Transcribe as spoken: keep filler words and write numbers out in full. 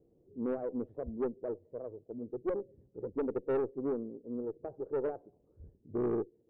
no, hay, no se sabe bien cuál es ese rasgo común que tiene, pero se entiende que todos los que viven en el espacio geográfico de